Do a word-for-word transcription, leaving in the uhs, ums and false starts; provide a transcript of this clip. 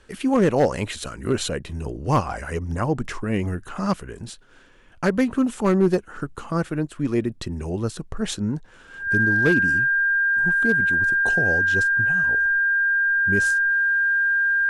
If you are at all anxious on your side to know why I am now betraying her confidence, I beg to inform you that her confidence related to no less a person than the lady who favored you with a call just now, Miss